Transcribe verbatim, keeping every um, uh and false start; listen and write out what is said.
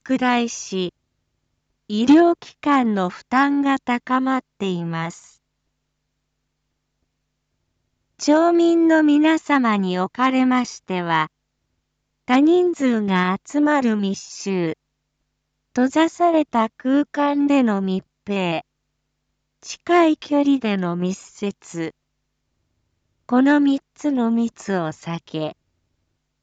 拡大し、医療機関の負担が高まっています。町民の皆様におかれましては、多人数が集まる密集、閉ざされた空間での密閉、近い距離での密接、この三つの密を避け、